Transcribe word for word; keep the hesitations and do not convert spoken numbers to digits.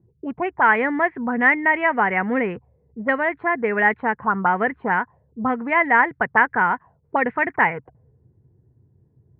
इथे कायमच भणाणणाऱ्या वाऱ्यामुळे जवळच्या देवळाच्या खांबावरच्या भगव्या लाल पताका फडफडतायत.